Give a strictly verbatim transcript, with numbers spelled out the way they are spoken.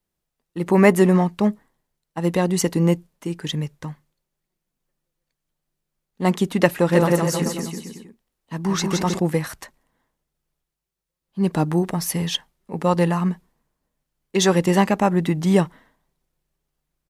Les pommettes et le menton avaient perdu cette netteté que j'aimais tant. L'inquiétude affleurait dans les yeux. La bouche était entr'ouverte. Il n'est pas beau, pensais-je, au bord des larmes, et j'aurais été incapable de dire